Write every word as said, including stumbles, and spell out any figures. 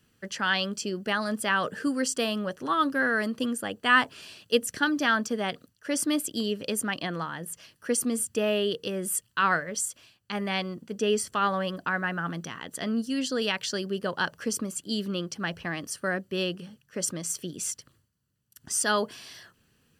we're trying to balance out who we're staying with longer and things like that. It's come down to that Christmas Eve is my in-laws. Christmas Day is ours. And then the days following are my mom and dad's. And usually, actually, we go up Christmas evening to my parents for a big Christmas feast. So